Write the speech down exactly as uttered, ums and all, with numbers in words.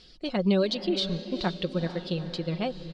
They had no education and talked of whatever came into their head.